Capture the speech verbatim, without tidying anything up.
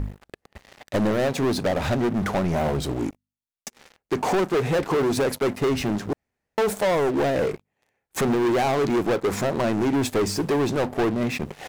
And their answer was about one hundred twenty hours a week. The corporate headquarters expectations were so far away from the reality of what their frontline leaders faced that there was no coordination.